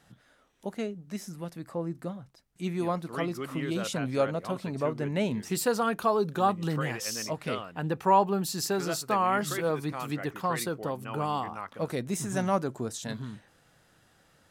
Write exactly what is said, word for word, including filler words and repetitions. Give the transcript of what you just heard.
Okay, this is what we call it God. If you yeah, want to call it creation, we are not talking about the names. He says, I call it godliness. And okay. Done. And the problems, he says, starts uh, with, with the concept of God. Okay, this is mm-hmm. another question. Mm-hmm.